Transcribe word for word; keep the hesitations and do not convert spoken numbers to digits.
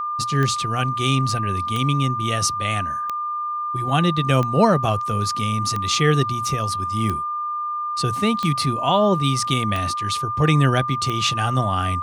to run games under the Gaming N B S banner. We wanted to know more about those games and to share the details with you. So thank you to all these game masters for putting their reputation on the line